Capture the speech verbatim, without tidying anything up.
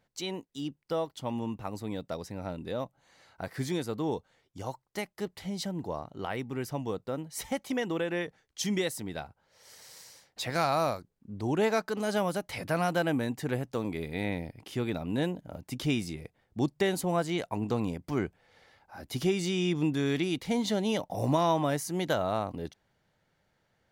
찐 입덕 전문 방송이었다고 생각하는데요. 아, 그중에서도 역대급 텐션과 라이브를 선보였던 세 팀의 노래를 준비했습니다. 제가 노래가 끝나자마자 대단하다는 멘트를 했던 게 기억에 남는 디케이지의 못된 송아지 엉덩이의 뿔. 아, 디케이지 분들이 텐션이 어마어마했습니다. 네.